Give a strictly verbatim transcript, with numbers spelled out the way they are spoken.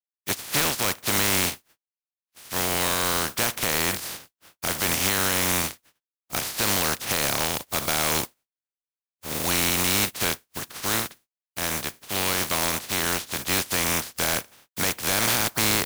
it feels like to me for decades I've been hearing a similar tale about we need to recruit and deploy volunteers to do things that make them happy